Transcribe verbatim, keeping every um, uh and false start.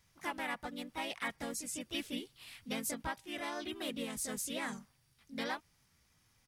kamera pengintai atau C C T V, dan sempat viral di media sosial. Dalam